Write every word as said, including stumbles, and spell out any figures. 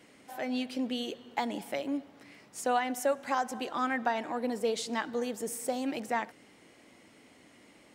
And you can be anything. So I am so proud to be honored by an organization that believes the same exact